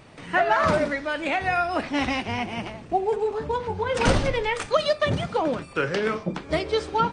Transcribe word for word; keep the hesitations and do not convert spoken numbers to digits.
Hello, everybody. Hello. Wait, wait, wait, wait, wait, wait a minute. Where you think you going? The hell? They just walked